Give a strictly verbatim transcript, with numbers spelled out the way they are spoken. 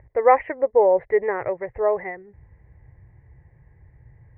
The rush of the bulls did not overthrow him.